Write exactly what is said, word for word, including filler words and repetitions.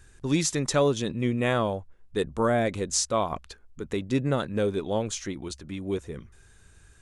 The least intelligent knew now that Bragg had stopped, but they did not know that Longstreet was to be with him.